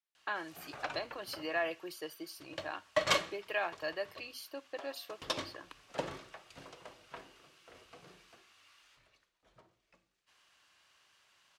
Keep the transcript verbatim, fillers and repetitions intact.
Anzi, a ben considerare questa stessa unità, perpetrata da Cristo per la sua Chiesa.